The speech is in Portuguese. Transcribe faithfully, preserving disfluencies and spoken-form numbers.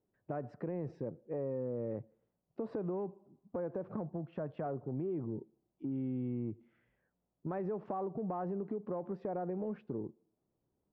da descrença, é, torcedor pode até ficar um pouco chateado comigo, e, mas eu falo com base no que o próprio Ceará demonstrou.